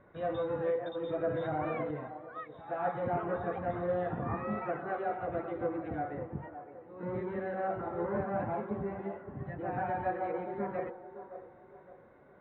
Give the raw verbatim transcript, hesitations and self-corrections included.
या लोगों से अपनी बदल में आ रही है आज जब हम लोग करते हैं हम भी करते हैं अपने बच्चे को भी दिखाते हैं। तो ये मेरा अनुरोध है हर किसी से जहाँ जाकर एक सौ